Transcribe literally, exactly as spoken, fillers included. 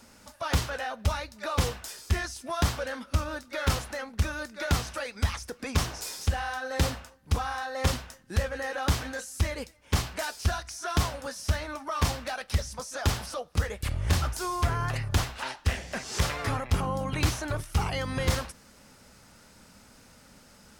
Fight for that white gold. This one for them hood girls, them good girls, straight masterpieces. Stylin', wildin', living it up in the city. Got Chuck's on with Saint Laurent. Gotta kiss myself, I'm so pretty. I'm too hot. Call the police and the fireman. I'm